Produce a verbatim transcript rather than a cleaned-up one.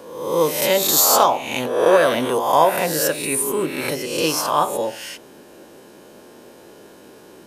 and to salt and oil and do all kinds of stuff to your food because it tastes awful.